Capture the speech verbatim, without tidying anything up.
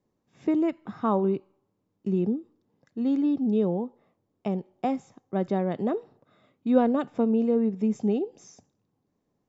Philip Hoalim Lily Neo and S Rajaratnam you are not familiar with these names